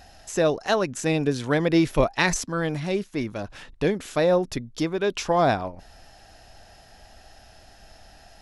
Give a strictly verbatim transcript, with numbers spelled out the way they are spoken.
Sell Alexander's Remedy for asthma and hay fever. Don't fail to give it a trial.